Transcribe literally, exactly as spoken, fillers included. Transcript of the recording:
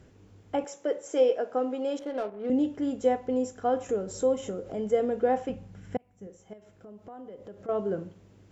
Experts say a combination of uniquely Japanese cultural social and demographic factors have compounded the problem